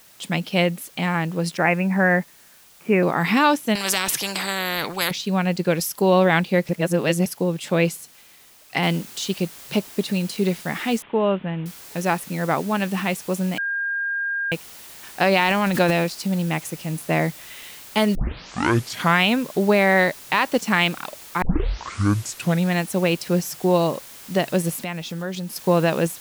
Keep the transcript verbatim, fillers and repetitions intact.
my kids and was driving her to our house and was asking her where she wanted to go to school around here because it was a school of choice and she could pick between two different high schools. And I was asking her about one of the high schools and the like, oh yeah, I don't want to go there. There's too many Mexicans there. And a time where at the time I was twenty minutes away to a school that was a Spanish immersion school that was